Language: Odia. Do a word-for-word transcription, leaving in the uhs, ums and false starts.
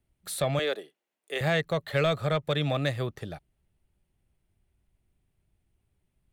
ସମୟରେ, ଏହା ଏକ ଖେଳଘର ପରି ମନେ ହେଉଥିଲା ।